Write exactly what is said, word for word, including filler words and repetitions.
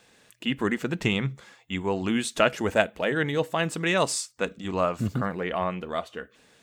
keep rooting for the team. You will lose touch with that player, and you'll find somebody else that you love mm-hmm. currently on the roster.